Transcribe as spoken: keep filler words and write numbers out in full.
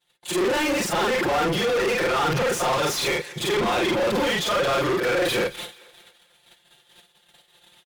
ચેન્નાઈની સ્થાનિક વાનગીઓ એક રાંધણ સાહસ છે જે મારી વધુ ઈચ્છા જાગૃત કરે છે.